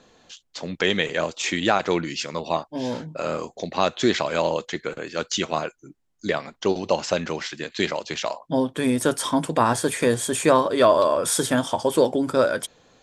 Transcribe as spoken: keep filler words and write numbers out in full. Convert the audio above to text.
从北美要去亚洲旅行的话，嗯，呃，恐怕最少要这个要计划两周到三周时间，最少最少。哦，对，这长途跋涉确实需要要事先好好做功课。